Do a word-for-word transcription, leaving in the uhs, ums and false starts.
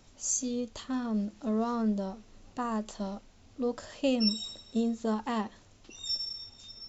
She turned around but looked him in the eye.